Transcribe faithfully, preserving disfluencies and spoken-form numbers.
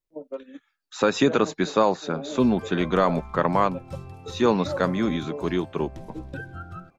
Сосед расписался, сунул телеграмму в карман, сел на скамью и закурил трубку.